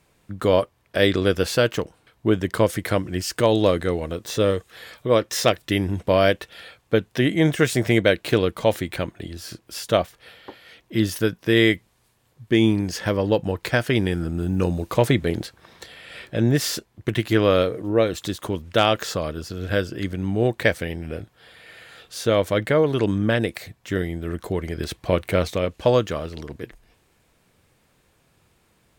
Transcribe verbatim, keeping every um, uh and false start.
got a leather satchel with the coffee company skull logo on it. So I got sucked in by it. But the interesting thing about Killer Coffee Company's stuff is that their beans have a lot more caffeine in them than normal coffee beans. And this particular roast is called Dark Ciders, and it has even more caffeine in it. So if I go a little manic during the recording of this podcast, I apologize a little bit.